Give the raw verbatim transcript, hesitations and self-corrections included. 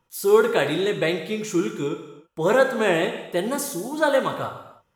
चड काडिल्लें बँकिंग शुल्क परत मेळ्ळें तेन्ना सू जालें म्हाका.